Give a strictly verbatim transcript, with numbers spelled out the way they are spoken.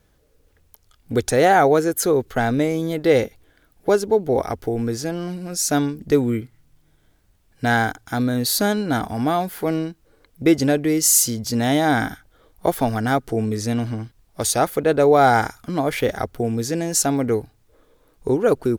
Botaeɛ a wɔdze too prama yi nye dɛ wɔdze bɔbɔ apɔwmudzen ho nsɛm dawur. Na amansuon na ɔmanfo no begyina do esi gyinae a ɔfa hɔn apɔwmudzen ho. Ɔsoafo dadaw a na ɔhwɛ apɔwmudzen nsɛm do. Owura Kwaku